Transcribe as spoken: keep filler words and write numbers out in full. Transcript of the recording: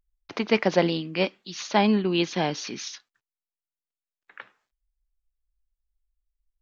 Partite casalinghe i Saint Louis Aces.